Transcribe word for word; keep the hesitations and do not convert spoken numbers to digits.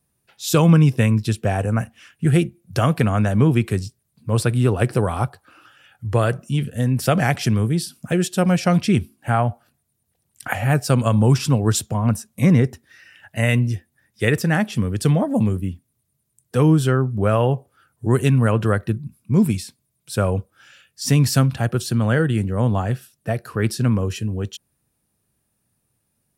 So many things just bad. And I, you hate dunking on that movie because most likely you like The Rock. But even in some action movies, I was talking about Shang-Chi, how I had some emotional response in it. And yet it's an action movie. It's a Marvel movie. Those are well written, well-directed movies. So seeing some type of similarity in your own life, that creates an emotion which